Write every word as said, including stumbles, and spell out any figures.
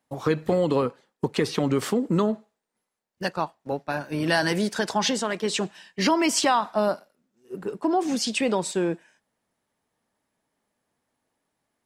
répondre aux questions de fond, non. D'accord. Bon, bah, il a un avis très tranché sur la question. Jean Messia, euh, comment vous vous situez dans ce...